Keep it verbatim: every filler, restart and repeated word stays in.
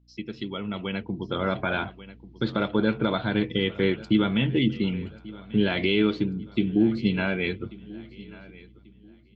necesitas igual una buena computadora para, pues, para poder trabajar eh, efectivamente y sin, sin lagueos, sin, sin bugs ni nada de eso.